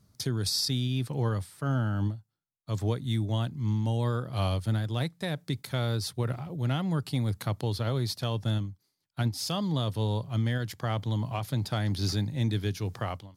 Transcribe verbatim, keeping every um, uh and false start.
to receive or affirm of what you want more of. And I like that because what I, when I'm working with couples, I always tell them on some level, a marriage problem oftentimes is an individual problem.